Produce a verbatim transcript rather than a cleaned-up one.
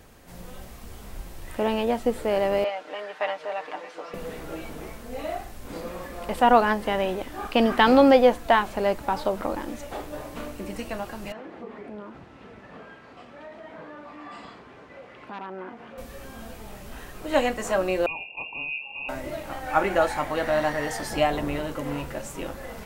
Pero en ella sí se le ve la indiferencia de la clase social. Esa arrogancia de ella, que ni tan donde ella está se le pasó arrogancia. ¿Entiendes que no ha cambiado? No. Para nada. Mucha gente se ha unido, ha brindado su apoyo a través de las redes sociales, medios de comunicación.